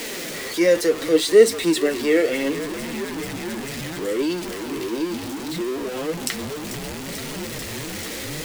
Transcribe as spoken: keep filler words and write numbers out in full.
You have to push this piece right here and ready, three, two, one.